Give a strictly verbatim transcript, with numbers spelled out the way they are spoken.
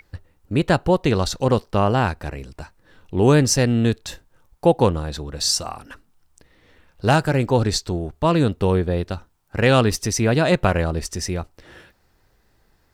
Mitä potilas odottaa lääkäriltä? Luen sen nyt kokonaisuudessaan. Lääkärin kohdistuu paljon toiveita, realistisia ja epärealistisia.